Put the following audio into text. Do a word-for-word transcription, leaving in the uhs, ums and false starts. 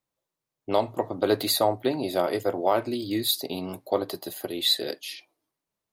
Non-probability sampling is however widely used in qualitative research.